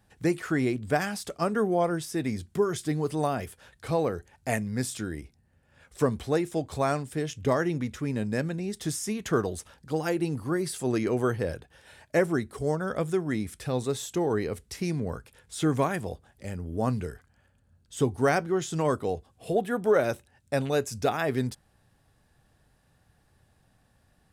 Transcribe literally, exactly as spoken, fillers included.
They create vast underwater cities bursting with life, color, and mystery. From playful clownfish darting between anemones to sea turtles gliding gracefully overhead, every corner of the reef tells a story of teamwork, survival, and wonder. So grab your snorkel, hold your breath, and let's dive into